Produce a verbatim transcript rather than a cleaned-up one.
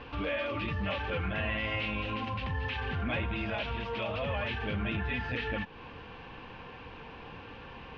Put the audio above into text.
Well, it's not for me. Maybe that just got away from me to take them.